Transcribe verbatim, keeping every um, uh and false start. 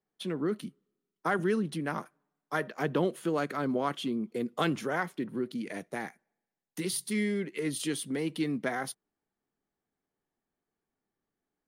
a rookie. I really do not. I, I don't feel like I'm watching an undrafted rookie at that. This dude is just making basketball